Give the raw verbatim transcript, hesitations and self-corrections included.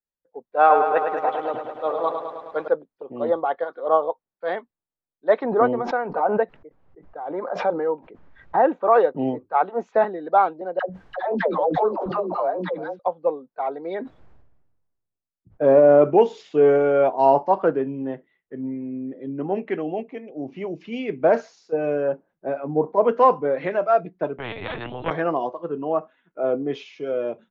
وبتاع وتركز عشان لو كتبتها غلط فانت تلقائيا بعد كده تقراها غلط، فاهم؟ لكن دلوقتي مم. مثلا انت عندك التعليم اسهل ما يمكن. هل في رايك مم. التعليم السهل اللي بقى عندنا ده انتج عقول افضل او انتج ناس افضل تعليميا؟ آه بص، آه اعتقد ان ان ان ممكن وممكن وفي وفي بس آه آه مرتبطه هنا بقى بالتربيه. يعني الموضوع هنا انا اعتقد ان هو آه مش آه